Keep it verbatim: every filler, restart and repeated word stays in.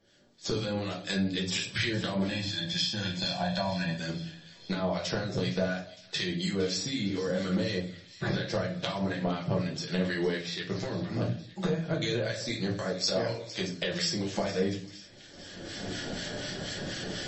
So then when I, and it's pure domination, it just showed that I dominate them. Now I translate that to U F C or M M A because I try to dominate my opponents in every way, shape, or form. I'm like, okay, I get it. I see it in your fight style because every single fight they